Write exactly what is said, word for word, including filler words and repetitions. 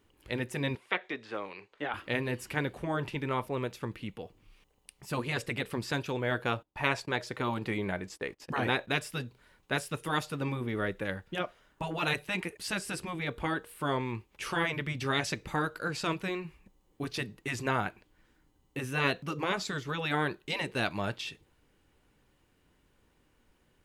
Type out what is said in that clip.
And it's an infected zone. Yeah. And it's kind of quarantined and off limits from people. So he has to get from Central America past Mexico into the United States. Right. And that, that's the that's the thrust of the movie right there. Yep. But what I think sets this movie apart from trying to be Jurassic Park or something, which it is not, is that the monsters really aren't in it that much.